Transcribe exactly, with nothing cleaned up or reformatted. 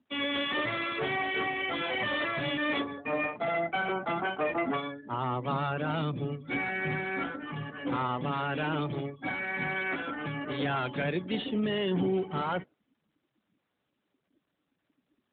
आवारा हूँ आवारा हूँ या गर्दिश में हूँ।